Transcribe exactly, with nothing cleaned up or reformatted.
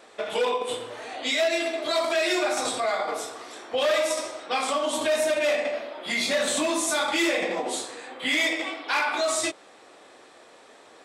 Todos. E ele proferiu essas palavras, pois nós vamos perceber que Jesus sabia, irmãos, que aproximar